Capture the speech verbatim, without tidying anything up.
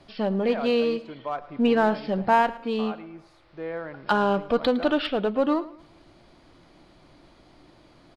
sem lidi, mýval jsem party a potom to došlo do bodu,